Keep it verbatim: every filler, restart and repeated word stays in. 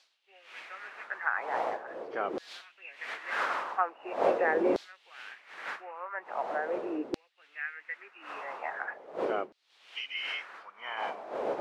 มันก็ไม่ใช่ปัญหาใหญ่ครับส่วนใหญ่จะเป็นเรื่องความคิดในการเล่นมากกว่ากลัวว่ามันจะออกมาไม่ดีกลัวผลงานมันจะไม่ดีอะไรอย่างเงี้ยค่ะครับปีนี้ผลงาน